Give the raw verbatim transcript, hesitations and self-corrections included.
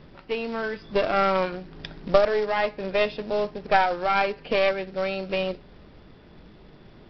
steamers, the um, buttery rice and vegetables. It's got rice, carrots, green beans,